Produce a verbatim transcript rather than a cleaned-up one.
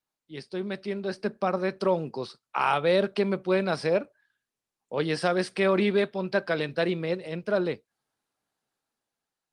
y estoy metiendo este par de troncos a ver qué me pueden hacer. Oye, ¿sabes qué, Oribe? Ponte a calentar y me, éntrale.